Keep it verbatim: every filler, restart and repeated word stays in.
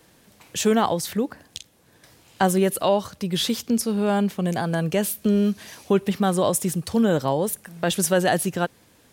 schöner Ausflug. Also jetzt auch die Geschichten zu hören von den anderen Gästen, holt mich mal so aus diesem Tunnel raus. Beispielsweise als Sie gerade